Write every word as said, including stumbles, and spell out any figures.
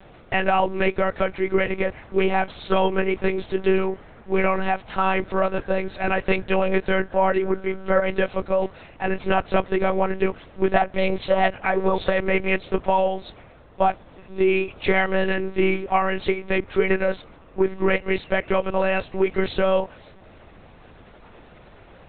and I'll make our country great again. We have so many things to do. We don't have time for other things, and I think doing a third party would be very difficult, and it's not something I want to do. With that being said, I will say maybe it's the polls, but the chairman and the R N C, they've treated us with great respect over the last week or so.